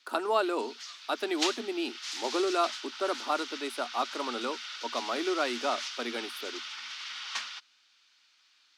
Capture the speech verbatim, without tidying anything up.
ఖన్వాలో అతని ఓటమిని మొఘలుల ఉత్తర భారతదేశ ఆక్రమణలో ఒక మైలురాయిగా పరిగణిస్తారు.